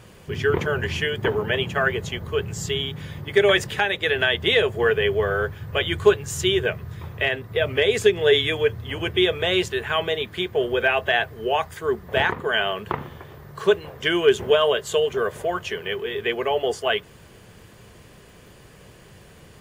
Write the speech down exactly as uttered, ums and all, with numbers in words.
It was your turn to shoot. There were many targets you couldn't see. You could always kind of get an idea of where they were, but you couldn't see them. And amazingly, you would you would be amazed at how many people without that walkthrough background couldn't do as well at Soldier of Fortune. It, they would almost like